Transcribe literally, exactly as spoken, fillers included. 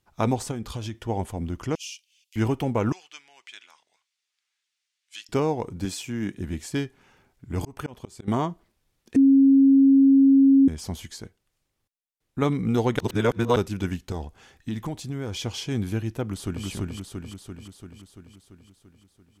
amorça une trajectoire en forme de cloche, puis retomba lourdement au pied de l'arbre. Victor, déçu et vexé, le reprit entre ses mains et sans succès. L'homme ne regardait pas les tentatives de Victor. Il continuait à chercher une véritable solution.